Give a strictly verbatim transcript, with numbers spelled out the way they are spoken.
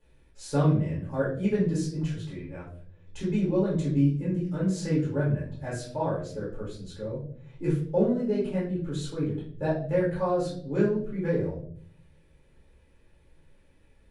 Some men are even disinterested enough to be willing to be in the unsaved remnant as far as their persons go, if only they can be persuaded that their cause will prevail.